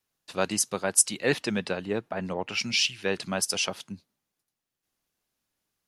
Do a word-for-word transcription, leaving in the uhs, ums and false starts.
war dies bereits die elfte Medaille bei Nordischen Skiweltmeisterschaften.